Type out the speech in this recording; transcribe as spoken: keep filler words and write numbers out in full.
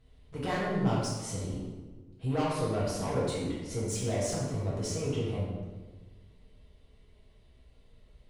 The Gamin loves the city. He also loves solitude, since he has something of the sage in him.